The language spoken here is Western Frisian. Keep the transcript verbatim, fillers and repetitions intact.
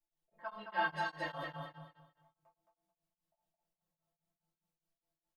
Kandidaat stellen.